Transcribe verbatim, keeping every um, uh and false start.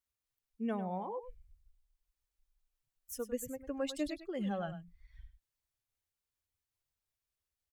No, co bychom k tomu ještě řekli, hele?